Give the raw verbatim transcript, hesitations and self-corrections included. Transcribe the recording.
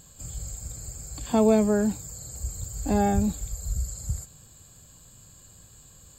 However, um,